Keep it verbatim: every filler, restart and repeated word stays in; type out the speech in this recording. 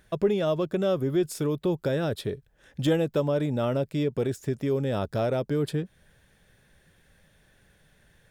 આપણી આવકના વિવિધ સ્રોતો કયા છે, જેણે તમારી નાણાકીય પરિસ્થિતિઓને આકાર આપ્યો છે?